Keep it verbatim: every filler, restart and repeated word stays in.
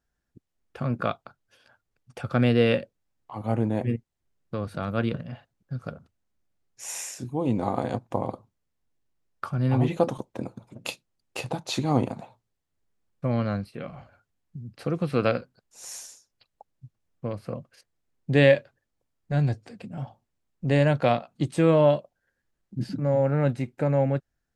単価高めで、上がるね。でそうそう、上がるよね。だから、すごいな。やっぱ、金の動き、アメリカとかってなんか、け、桁違うんやね。そうなんですよ。それこそだ、すそうそう。で、なんだったっけな。で、なんか、一応、その、俺の実家のおも